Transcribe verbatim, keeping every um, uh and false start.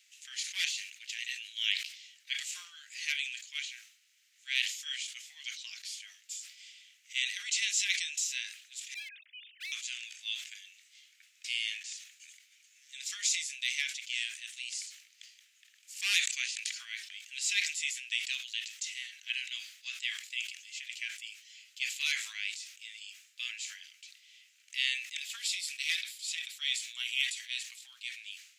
first question, which I didn't like. I prefer having the question read first before the clock starts. And every ten seconds that this zone will open. And in the first season, they have to give at least five questions correctly. In the second season, they doubled it to ten. I don't know what they were thinking. They should have kept the get five right in the bonus round. And in the first season, they had to say the phrase, my answer is, before giving the